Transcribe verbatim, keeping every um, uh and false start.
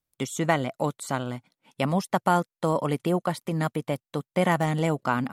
syvälle otsalle ja musta palttoo oli tiukasti napitettu terävään leukaan